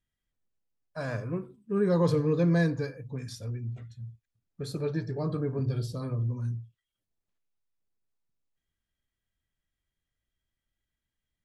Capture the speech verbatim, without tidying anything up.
Eh, l'u- l'unica cosa che mi è venuta in mente è questa, quindi questo per dirti quanto mi può interessare l'argomento.